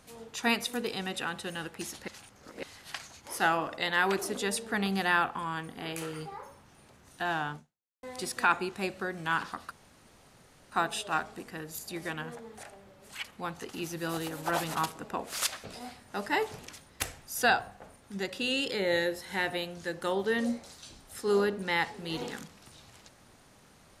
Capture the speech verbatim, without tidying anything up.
transfer the image onto another piece of paper. So, and I would suggest printing it out on a uh, just copy paper, not cardstock, because you're gonna want the easeability of rubbing off the pulp. Okay, so the key is having the golden fluid matte medium.